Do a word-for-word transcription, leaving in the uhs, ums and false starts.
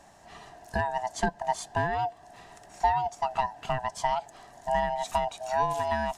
over the top of the spine, down into the back cavity, and then I'm just going to draw my knife